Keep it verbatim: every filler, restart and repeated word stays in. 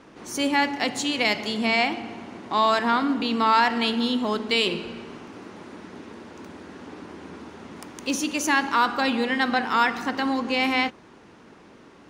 सेहत अच्छी रहती है और हम बीमार नहीं होते। इसी के साथ आपका यूनिट नंबर आठ ख़त्म हो गया है।